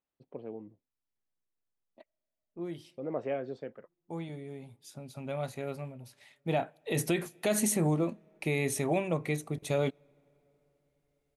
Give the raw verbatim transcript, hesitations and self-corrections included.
Es por segundo. Uy, Son demasiadas, yo sé, pero uy, uy, uy, son, son demasiados números. Mira, estoy casi seguro que según lo que he escuchado